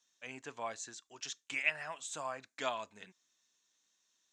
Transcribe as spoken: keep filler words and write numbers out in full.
any devices, or just getting outside gardening.